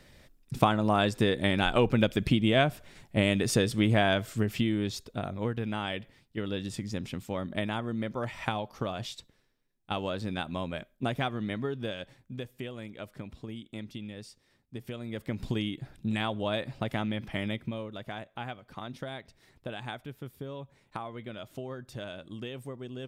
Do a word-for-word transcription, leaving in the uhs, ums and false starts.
finalized it, and I opened up the P D F, and it says we have refused um, or denied your religious exemption form. And I remember how crushed I was in that moment. Like, I remember the the feeling of complete emptiness, the feeling of complete, now what? Like, I'm in panic mode. Like, I, I have a contract that I have to fulfill. How are we going to afford to live where we live